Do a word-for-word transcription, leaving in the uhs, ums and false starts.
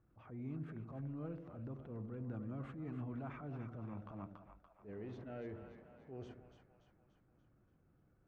محيين في الكومنولث الدكتور بريندا ميرفي أنه لا حاجة للقلق. There is no force